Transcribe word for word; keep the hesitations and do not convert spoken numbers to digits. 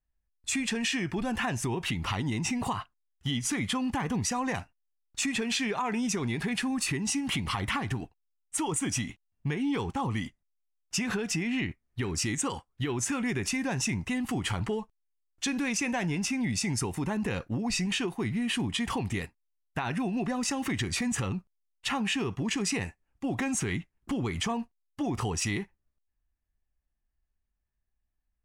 屈臣氏不断探索品牌年轻化，以最终带动销量。屈臣氏二零一九年推出全新品牌态度，做自己，没有道理。结合节日有节奏、有策略的阶段性颠覆传播，针对现代年轻女性所负担的无形社会约束之痛点，打入目标消费者圈层，唱设不设限、不跟随、不伪装、不妥协。